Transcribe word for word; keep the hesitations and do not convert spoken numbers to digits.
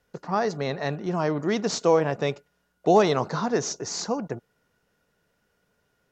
surprised me. And, and you know, I would read the story and I think, boy, you know, God is, is so demanding.